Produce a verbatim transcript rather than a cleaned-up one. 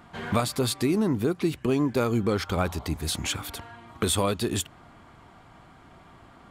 Was das denen wirklich bringt, darüber streitet die Wissenschaft. Bis heute ist